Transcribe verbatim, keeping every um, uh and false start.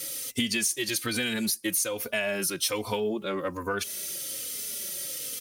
he just it just presented him itself as a chokehold, a, a reverse